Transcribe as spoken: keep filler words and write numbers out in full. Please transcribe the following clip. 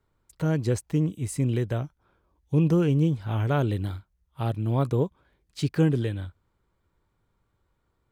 ᱛᱟ ᱡᱟᱹᱥᱛᱤᱧ ᱤᱥᱤᱱ ᱞᱮᱫᱟ ᱩᱱᱫᱚ ᱤᱧᱤᱧ ᱦᱟᱦᱟᱲᱟᱜ ᱞᱮᱱᱟ ᱟᱨ ᱱᱚᱶᱟ ᱫᱚ ᱪᱤᱠᱟᱹᱲ ᱞᱮᱱᱟ ᱾